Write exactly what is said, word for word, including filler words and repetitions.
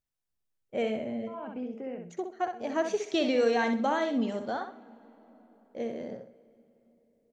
Ee, Aa, bildim. Çok ha- e, hafif geliyor yani baymıyor da. Ee,